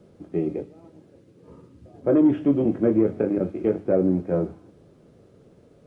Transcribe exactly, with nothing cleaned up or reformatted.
véget. Ha nem is tudunk megérteni az értelmünkkel,